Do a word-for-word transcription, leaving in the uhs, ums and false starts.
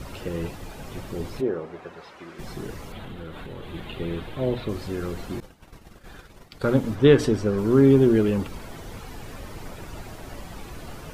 k equals zero because the speed is zero. Therefore, ek is also zero here. So I think this is a really, really important